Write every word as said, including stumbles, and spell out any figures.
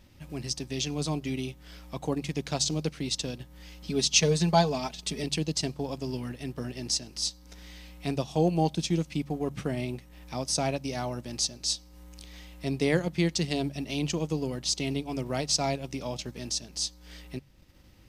when his division was on duty, according to the custom of the priesthood, he was chosen by lot to enter the temple of the Lord and burn incense. And the whole multitude of people were praying outside at the hour of incense. And there appeared to him an angel of the Lord standing on the right side of the altar of incense. And